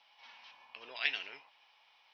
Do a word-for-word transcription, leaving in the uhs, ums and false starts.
Oh, no, I know now.